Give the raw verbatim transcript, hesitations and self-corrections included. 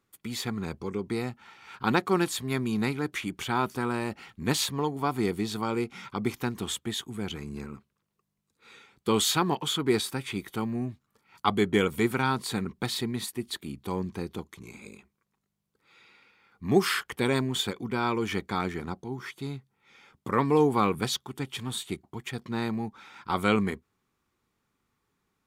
v písemné podobě a nakonec mě mí nejlepší přátelé nesmlouvavě vyzvali, abych tento spis uveřejnil. To samo o sobě stačí k tomu, aby byl vyvrácen pesimistický tón této knihy. Muž, kterému se událo, že káže na poušti, promlouval ve skutečnosti k početnému a velmi